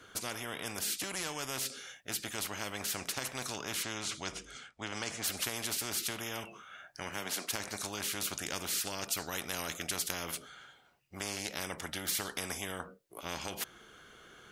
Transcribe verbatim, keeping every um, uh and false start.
not here in the studio with us is because we're having some technical issues with, we've been making some changes to the studio, and we're having some technical issues with the other slots, so right now I can just have me and a producer in here. Uh, hope